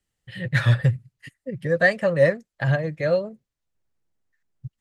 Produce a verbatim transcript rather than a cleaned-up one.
Rồi kiểu toán không điểm, ờ, kiểu